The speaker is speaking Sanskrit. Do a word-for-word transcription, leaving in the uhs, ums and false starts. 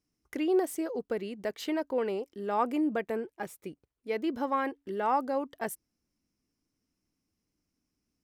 स्क्रीनस्य उपरि दक्षिणकोणे लॉग इन बटन् अस्ति, यदि भवान् लॉग आउट् अस्ति।